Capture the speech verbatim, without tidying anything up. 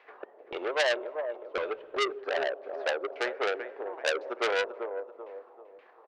In your van, throw the, uh, throw the drink in, close the door,